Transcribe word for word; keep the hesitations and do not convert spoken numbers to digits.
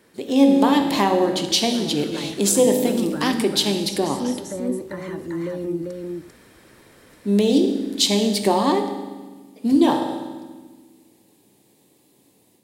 In my power to change it, instead of thinking I could change God. Me? Change God? No.